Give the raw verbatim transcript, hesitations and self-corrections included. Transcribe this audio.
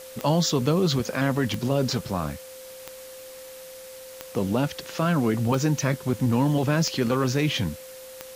also those with average blood supply. The left thyroid was intact with normal vascularization.